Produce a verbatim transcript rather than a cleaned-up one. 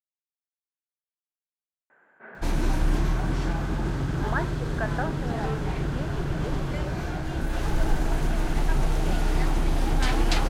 Мальчик катался на велосипеде.